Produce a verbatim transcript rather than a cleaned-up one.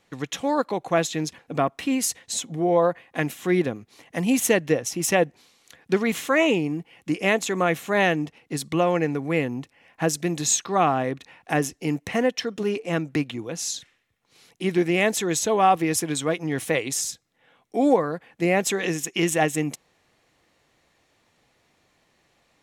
rhetorical questions about peace, war, and freedom. And he said this, he said, the refrain, "The answer, my friend, is blown in the wind," has been described as impenetrably ambiguous. Either the answer is so obvious it is right in your face, or the answer is, is as in